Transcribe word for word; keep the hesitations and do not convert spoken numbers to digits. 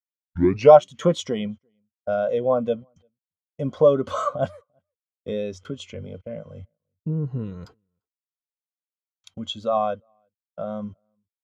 Josh, the Twitch stream, uh, it wanted to implode upon is Twitch streaming, apparently. Mm-hmm. Which is odd. Um,